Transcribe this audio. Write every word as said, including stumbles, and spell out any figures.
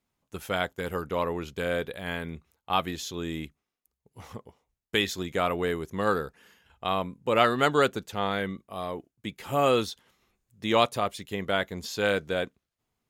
the fact that her daughter was dead and obviously basically got away with murder. Um, but I remember at the time, uh, because the autopsy came back and said that